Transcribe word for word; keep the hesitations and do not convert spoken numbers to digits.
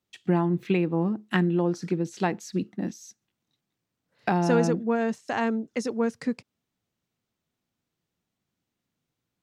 brown flavour, and it'll also give a slight sweetness. Uh, so is it worth um, is it worth cooking?